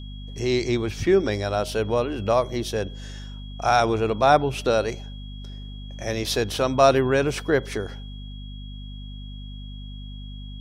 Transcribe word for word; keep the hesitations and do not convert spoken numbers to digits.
he, he was fuming, and I said, what is it, Doc? He said, I was at a Bible study, and he said, somebody read a scripture,